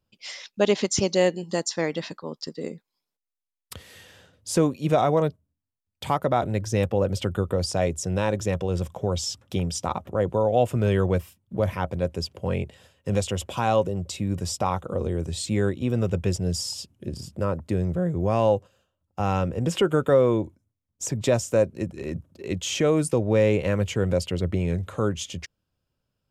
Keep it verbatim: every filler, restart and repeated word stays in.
But if it's hidden, that's very difficult to do. So, Eva, I want to talk about an example that Mister Gurko cites, and that example is, of course, GameStop, right? We're all familiar with what happened at this point. Investors piled into the stock earlier this year, even though the business is not doing very well. Um, and Mister Gurko suggests that it, it it shows the way amateur investors are being encouraged to